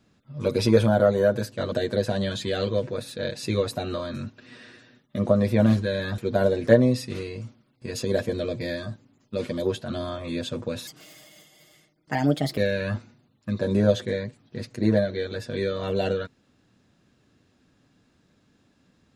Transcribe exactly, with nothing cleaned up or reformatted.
Lo que sí que es una realidad es que a los treinta y tres años y algo, pues eh, sigo estando en, en condiciones de disfrutar del tenis y, y de seguir haciendo lo que, lo que me gusta, ¿no? Y eso, pues, para muchos que entendidos que, que escriben o que les he oído hablar durante